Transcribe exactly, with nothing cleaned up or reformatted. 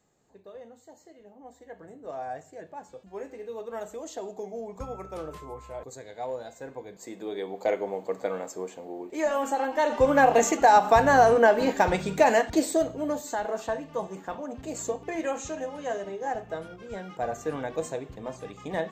Que todavía no sé hacer y las vamos a ir aprendiendo a decir al paso. Suponete que tengo que cortar una cebolla, busco en Google cómo cortar una cebolla. Cosa que acabo de hacer porque sí, tuve que buscar cómo cortar una cebolla en Google. Y vamos a arrancar con una receta afanada de una vieja mexicana, que son unos arrolladitos de jamón y queso. Pero yo le voy a agregar también, para hacer una cosa, viste, más original,